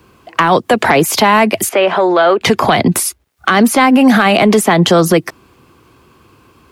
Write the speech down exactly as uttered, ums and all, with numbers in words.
out the price tag, say hello to Quince. I'm snagging high-end essentials like